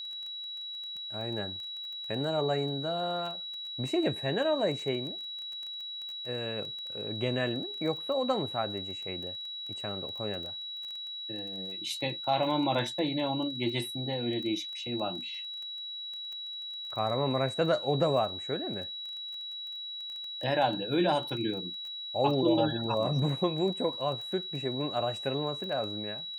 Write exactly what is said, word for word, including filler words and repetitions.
Aynen. Fener alayında bir şey diyeyim. Fener alayı şey mi? Ee, e, genel mi? Yoksa o da mı sadece şeyde? İç Anadolu, Konya'da? Ee, işte Kahramanmaraş'ta yine onun gecesinde öyle değişik bir şey varmış. Kahramanmaraş'ta da o da varmış öyle mi? Herhalde öyle hatırlıyorum. Allah Allah. Bu, bu çok absürt bir şey. Bunun araştırılması lazım ya.